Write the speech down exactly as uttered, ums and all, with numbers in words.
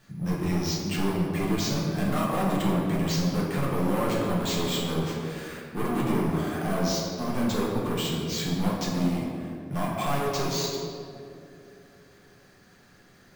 is Jordan Peterson, and not only Jordan Peterson, but kind of a larger conversation of what do we do as evangelical Christians who want to be not pietists,